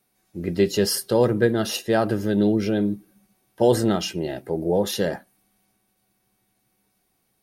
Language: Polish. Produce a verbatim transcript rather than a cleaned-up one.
"Gdy cię z torby na świat wynurzym, poznasz mnie po głosie."